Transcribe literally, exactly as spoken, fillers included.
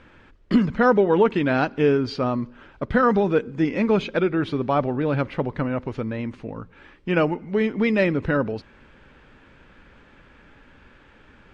The parable we're looking at is um, a parable that the English editors of the Bible really have trouble coming up with a name for. You know, we, we name the parables.